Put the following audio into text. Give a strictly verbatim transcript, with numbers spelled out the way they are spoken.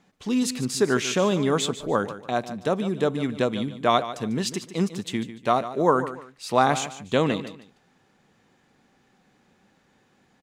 Please consider showing your support at w w w dot thomistic institute dot org slash donate.